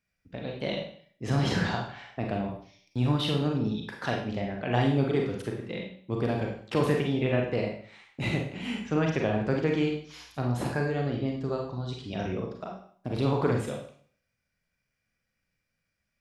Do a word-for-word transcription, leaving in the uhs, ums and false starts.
ぱいがいて、で、その人が、なんかあの、日本酒を飲みに行く会みたいな、なんか ライン のグループを作ってて、僕なんか強制的に入れられて、その人からなんか時々、あの、酒蔵のイベントがこの時期にあるよとか、なんか情報来るんですよ。